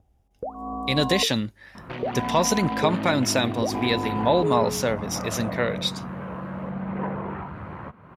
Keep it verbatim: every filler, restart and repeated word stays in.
In addition, depositing compound samples via the MolMal service is encouraged.